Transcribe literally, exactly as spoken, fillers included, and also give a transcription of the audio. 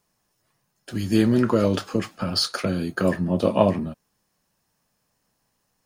Dw i ddim yn gweld pwrpas creu gormod o ormau.